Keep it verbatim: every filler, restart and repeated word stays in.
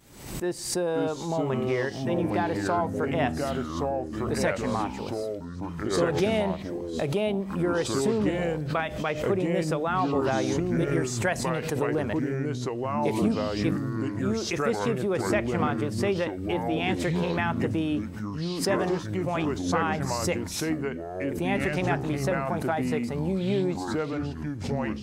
this, uh, this moment uh, here, then you've got to solve for S, the section modulus. So again, again, you're assuming by, by putting again, this allowable value that you're stressing it to the limit. If, you, if, you, if this gives you a section modulus, say that if the answer came out to be seven point five six, if the answer came out to be seven point five six and you use